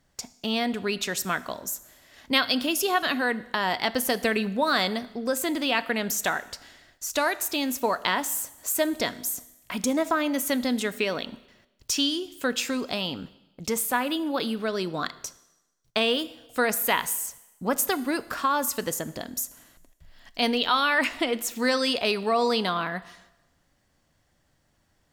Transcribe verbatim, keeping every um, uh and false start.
and reach your SMART goals. Now, in case you haven't heard uh, episode thirty-one, listen to the acronym START. START stands for S, symptoms, identifying the symptoms you're feeling. T for true aim, deciding what you really want. A for assess, what's the root cause for the symptoms? And the R, it's really a rolling R.